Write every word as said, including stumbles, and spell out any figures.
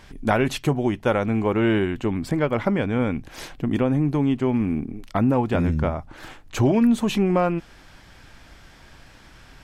나를 지켜보고 있다라는 거를 좀 생각을 하면은 좀 이런 행동이 좀 안 나오지 않을까. 음. 좋은 소식만